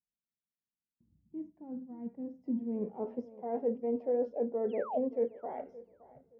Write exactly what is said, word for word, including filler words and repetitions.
This caused writers to dream of space adventures aboard the "Enterprise".